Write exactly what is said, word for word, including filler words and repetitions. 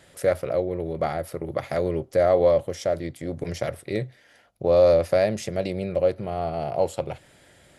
فيها في الاول وبعافر وبحاول وبتاع واخش على اليوتيوب ومش عارف ايه، وفاهم شمال يمين لغايه ما اوصل